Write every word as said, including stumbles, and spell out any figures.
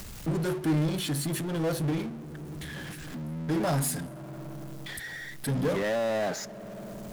muda, preenche, assim, fica um negócio bem, bem massa. Entendeu? Yes.